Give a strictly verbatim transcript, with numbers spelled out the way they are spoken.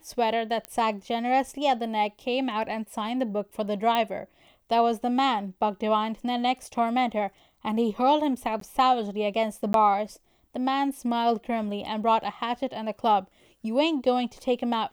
sweater that sagged generously at the neck came out and signed the book for the driver. That was the man, Buck divined, the next tormentor, and he hurled himself savagely against the bars. The man smiled grimly and brought a hatchet and a club. "You ain't going to take him out